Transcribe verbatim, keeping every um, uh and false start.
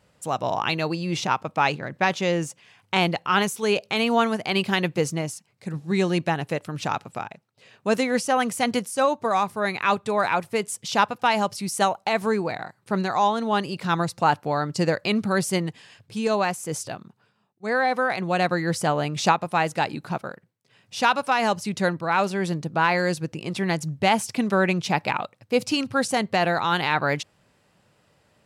level. I know we use Shopify here at Betches, and honestly, anyone with any kind of business could really benefit from Shopify. Whether you're selling scented soap or offering outdoor outfits, Shopify helps you sell everywhere, from their all-in-one e-commerce platform to their in-person P O S system. Wherever and whatever you're selling, Shopify's got you covered. Shopify helps you turn browsers into buyers with the internet's best converting checkout, fifteen percent better on average.